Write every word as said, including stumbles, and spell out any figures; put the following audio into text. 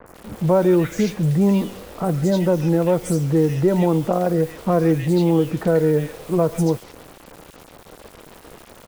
v-a reușit din agenda dumneavoastră de demontare a regimului pe care l-ați